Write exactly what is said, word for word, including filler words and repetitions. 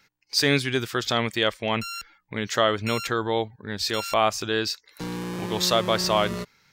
Same as we did the first time with the F one. We're going to try with no turbo. We're going to see how fast it is. We'll go side by side.